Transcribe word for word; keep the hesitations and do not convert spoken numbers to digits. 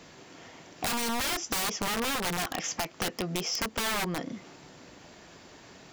And in those days women were not expected to be superwomen.